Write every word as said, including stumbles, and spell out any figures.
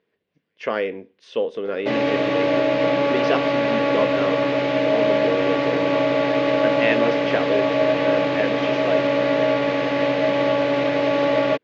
try and sort something out individually. But he's absolutely god now on the ball. And Em has a chat with him, and Em's just like,